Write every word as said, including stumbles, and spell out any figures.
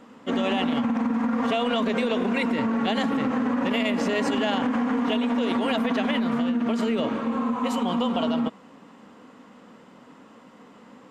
Todo el año. Ya un objetivo lo cumpliste, ganaste. Tenés eso ya, ya listo y con una fecha menos. Por eso digo, es un montón para tan poco.